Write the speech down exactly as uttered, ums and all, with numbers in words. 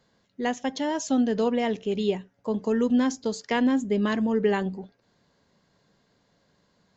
Las fachadas son de doble alquería, con columnas toscanas de mármol blanco.